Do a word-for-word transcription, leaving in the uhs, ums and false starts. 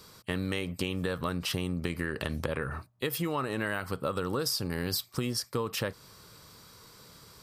and make Game Dev Unchained bigger and better. If you want to interact with other listeners, please go check